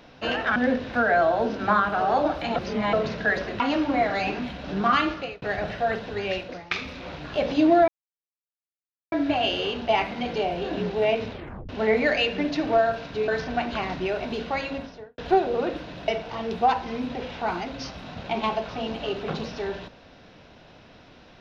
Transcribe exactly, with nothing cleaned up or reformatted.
I'm Ruth Burrells, model and spokesperson. I am wearing my favorite of her three aprons. If you were a maid back in the day, you would wear your apron to work, do your and what have you, and before you would serve food, you'd unbutton the front and have a clean apron to serve